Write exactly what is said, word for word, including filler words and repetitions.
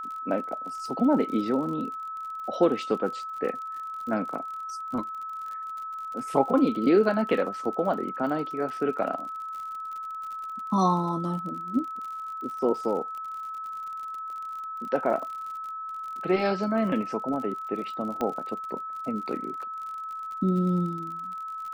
なんか、そこまで異常に掘る人たちって、なんか、うん。そこに理由がなければそこまでいかない気がするから、ああ、なるほどね。そうそう。だから、プレイヤーじゃないのにそこまで行ってる人の方がちょっと変というか、うーん。